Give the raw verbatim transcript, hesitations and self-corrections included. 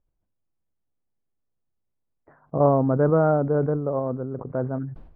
اه، ما ده بقى، ده ده اللي اه ده اللي كنت عايز اعمله.